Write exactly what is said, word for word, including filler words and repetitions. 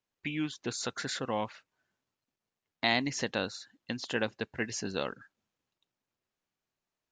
Pius the successor of Anicetus instead of the predecessor.